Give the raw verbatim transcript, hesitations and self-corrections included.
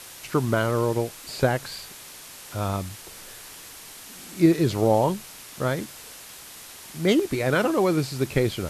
extramarital sex um, is wrong, right? Maybe, and I don't know whether this is the case or not.